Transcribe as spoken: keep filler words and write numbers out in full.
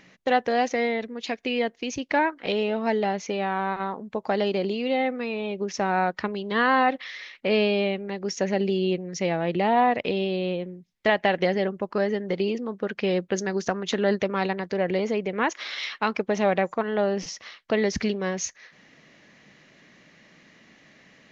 Trato de hacer mucha actividad física, eh, ojalá sea un poco al aire libre, me gusta caminar, eh, me gusta salir, no sé, a bailar, eh, tratar de hacer un poco de senderismo porque pues me gusta mucho lo del tema de la naturaleza y demás, aunque pues ahora con los, con los climas